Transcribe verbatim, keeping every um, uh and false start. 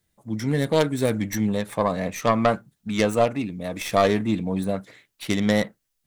Bu cümle ne kadar güzel bir cümle falan. Yani şu an ben bir yazar değilim veya bir şair değilim. O yüzden kelime